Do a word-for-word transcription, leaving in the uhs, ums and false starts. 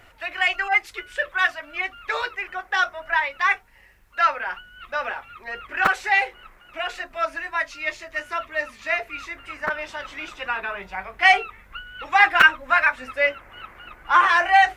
Te grajdołeczki, przepraszam, nie tu, tylko tam poprawię, tak? Dobra, dobra. Proszę, proszę pozrywać jeszcze te sople z drzew i szybciej zawieszać liście na gałęziach, okej? Okay? Uwaga, uwaga wszyscy! Aha, ref,